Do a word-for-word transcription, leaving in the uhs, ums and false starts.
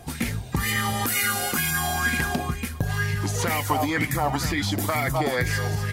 It's time for the End of Conversation podcast.